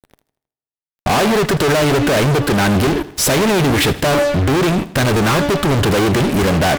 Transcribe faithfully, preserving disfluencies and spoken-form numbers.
ஆயிரத்தி தொள்ளாயிரத்து ஐம்பத்தி நான்கில் சயனைடு விஷத்தால் டூரிங் தனது நாற்பத்தி ஒன்று வயதில் இறந்தார்.